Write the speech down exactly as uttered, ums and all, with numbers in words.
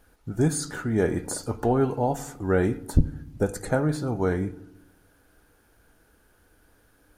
This creates a boil-off rate that carries away